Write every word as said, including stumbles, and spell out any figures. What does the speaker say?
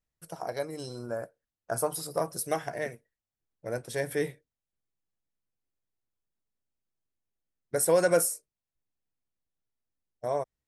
تفتح اغاني ال- عصام صاصا تقعد تسمعها يعني، ولا انت شايف ايه؟ بس هو ده بس. اه